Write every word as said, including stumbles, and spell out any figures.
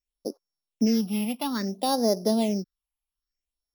నీ జీవితం అంతా వ్యర్థమైంది.